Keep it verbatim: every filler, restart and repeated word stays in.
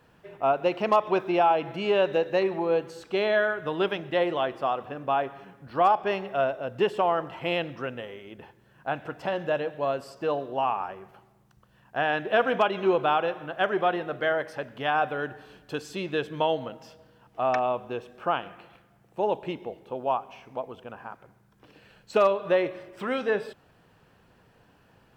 Uh, they came up with the idea that they would scare the living daylights out of him by dropping a, a disarmed hand grenade and pretend that it was still live. And everybody knew about it, and everybody in the barracks had gathered to see this moment of this prank, full of people to watch what was going to happen. So they threw this